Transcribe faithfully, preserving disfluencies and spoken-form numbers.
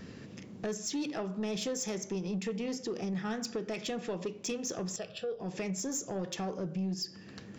A suite of measures has been introduced to enhance protection for victims of sexual offences or child abuse.